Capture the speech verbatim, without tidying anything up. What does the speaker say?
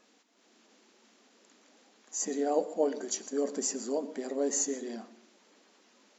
сериал ольга четвертый сезон первая серия